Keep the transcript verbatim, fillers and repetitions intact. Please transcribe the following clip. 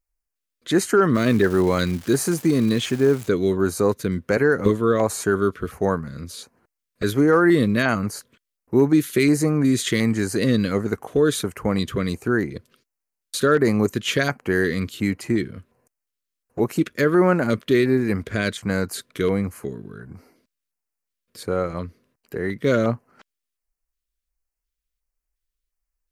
Just to remind everyone, this is the initiative that will result in better overall server performance. As we already announced, we'll be phasing these changes in over the course of twenty twenty-three, starting with the chapter in Q two. We'll keep everyone updated in patch notes going forward. So, there you go.